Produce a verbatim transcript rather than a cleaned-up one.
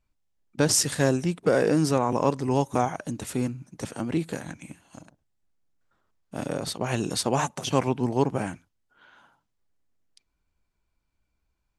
بس خليك بقى انزل على ارض الواقع، انت فين؟ انت في امريكا يعني. آه، صباح ال- صباح التشرد والغربة يعني.